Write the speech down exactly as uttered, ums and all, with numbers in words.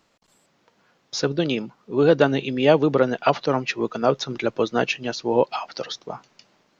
Псевдонім – вигадане ім'я, вибране автором чи виконавцем для позначення свого авторства.